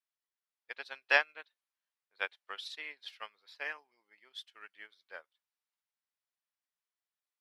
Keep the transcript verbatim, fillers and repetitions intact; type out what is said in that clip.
It is intended that proceeds from the sale will be used to reduce debt.